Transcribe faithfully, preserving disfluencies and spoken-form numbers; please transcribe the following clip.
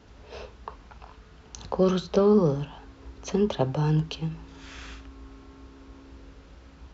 курс доллара в центробанке